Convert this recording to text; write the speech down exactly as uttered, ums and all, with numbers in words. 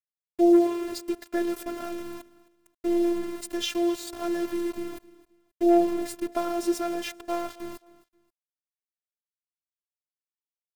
Ruhe ist die Quelle von allem. Ruhe ist der Schoß aller Wegen. Ruhe ist die Basis aller Sprachen.